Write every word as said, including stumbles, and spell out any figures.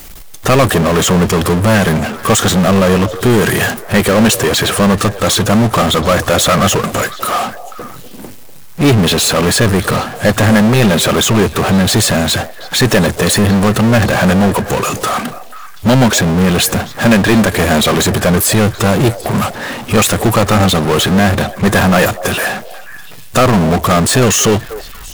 Talokin oli suunniteltu väärin, koska sen alla ei ollut pyöriä, eikä omistaja siis voinut ottaa sitä mukaansa vaihtaessaan asuinpaikkaa. Ihmisessä oli se vika, että hänen mielensä oli suljettu hänen sisäänsä, siten ettei siihen voitu nähdä hänen ulkopuoleltaan. Momoksen mielestä hänen rintakehänsä olisi pitänyt sijoittaa ikkuna, josta kuka tahansa voisi nähdä, mitä hän ajattelee. Tarun mukaan Zeus